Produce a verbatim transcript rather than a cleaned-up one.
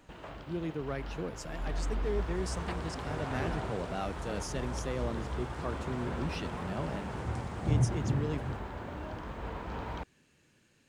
really the right choice. I, I just think there there is something just kind of magical about uh, setting sail on this big cartoon ocean, you know, and it's it's really